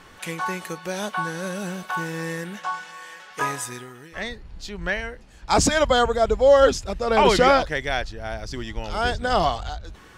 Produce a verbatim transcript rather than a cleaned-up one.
Can't think about nothing. Is it real? Ain't you married? I said if I ever got divorced, I thought I had oh, a shot. Okay, got you. I, I see where you're going with I, this. No. I,